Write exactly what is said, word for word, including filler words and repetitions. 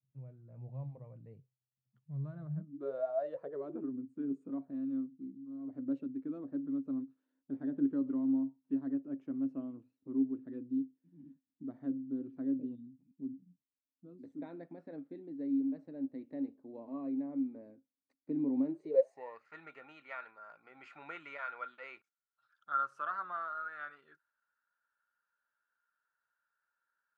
ولا مغامرة ولا ايه؟ والله أنا باحب أي حاجة ما عدا الرومانسية الصراحة يعني ما باحبهاش قد كده، باحب مثلًا الحاجات اللي فيها دراما، في حاجات أكشن مثلًا، حروب والحاجات دي، باحب الحاجات دي يعني وال بس. بس انت عندك مثلا فيلم زي مثلا تايتانيك، هو اه اي نعم آه، فيلم رومانسي بس آه، فيلم جميل يعني ما م- مش ممل يعني ولا ايه؟ أنا الصراحة ما أنا يعني